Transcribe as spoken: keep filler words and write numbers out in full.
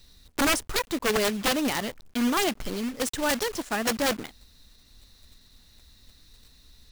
The most practical way of getting at it, in my opinion, is to identify the dead man.